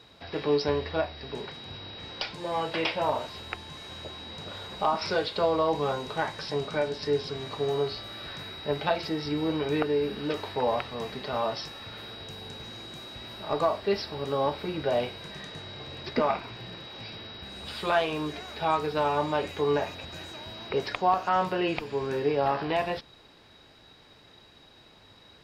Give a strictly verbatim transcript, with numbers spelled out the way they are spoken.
collectibles and collectible. My dear cars. I've searched all over in cracks and crevices and corners and places you wouldn't really look for for guitars. I got this one off eBay. It's got flamed Targazar maple neck. It's quite unbelievable really. I've never